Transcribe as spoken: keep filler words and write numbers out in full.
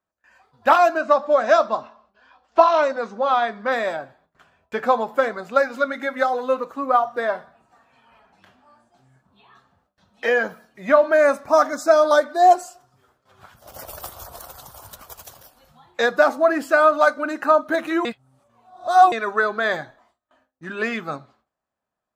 Diamonds are forever. Fine as wine, man, to come of famous. Ladies, let me give y'all a little clue out there. If your man's pockets sound like this, if that's what he sounds like when he come pick you, oh, he ain't a real man. You leave him.